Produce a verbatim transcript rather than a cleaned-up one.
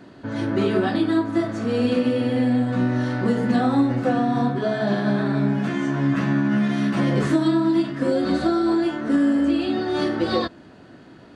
Be running up that hill with no problems. If only could, if only could, be